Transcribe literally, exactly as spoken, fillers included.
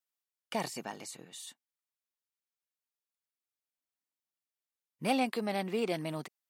Kärsivällisyys. neljänkymmenenviiden minuutin